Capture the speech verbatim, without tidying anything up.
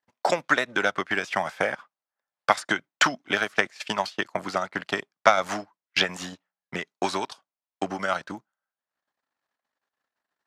complète de la population à faire, parce que tous les réflexes financiers qu'on vous a inculqués, pas à vous, Gen Z, mais aux autres, aux boomers et tout,